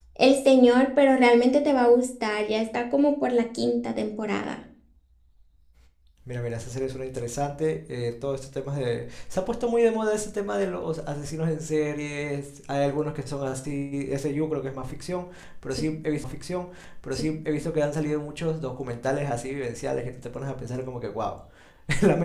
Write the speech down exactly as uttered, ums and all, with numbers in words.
El Señor, pero realmente te va a gustar, ya está como por la quinta temporada. Mira, mira, esa serie suena interesante. Eh, todos estos temas de... Se ha puesto muy de moda ese tema de los asesinos en series. Hay algunos que son así. Ese yo creo que es más ficción, pero sí Sí, he visto ficción. Pero sí. sí he visto que han salido muchos documentales así vivenciales que te pones a pensar como que, wow.